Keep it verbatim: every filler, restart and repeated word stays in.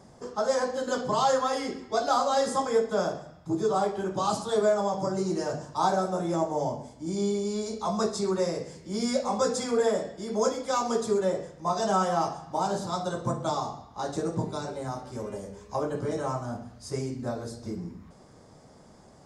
അദ്ദേഹത്തിന്റെ പ്രായമായി വല്ലാതായ സമയത്ത് പുതിയതായിട്ടൊരു പാസ്റ്ററെ വേണം ആ പള്ളിയില്. ആരാന്നറിയാമോ? ഈ അമ്മച്ചിയുടെ ഈ അമ്മച്ചിയുടെ ഈ മോനിക്ക അമ്മച്ചിയുടെ മകനായ മാനസാന്തരപ്പെട്ട ആ ചെറുപ്പക്കാരനെ ആക്കി അവിടെ. അവന്റെ പേരാണ് സെയിന്റ് അഗസ്റ്റിൻ.